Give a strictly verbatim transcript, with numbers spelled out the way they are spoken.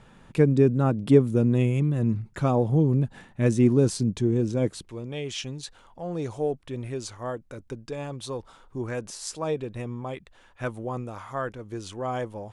Ken did not give the name, and Calhoun, as he listened to his explanations, only hoped in his heart that the damsel who had slighted him might have won the heart of his rival.